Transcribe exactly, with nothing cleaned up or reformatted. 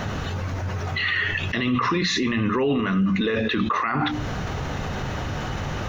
An increase in enrollment led to cramped